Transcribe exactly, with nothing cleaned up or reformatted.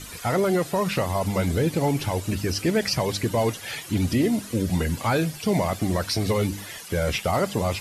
Erlanger Forscher haben ein weltraumtaugliches Gewächshaus gebaut, in dem oben im All Tomaten wachsen sollen. Der Start war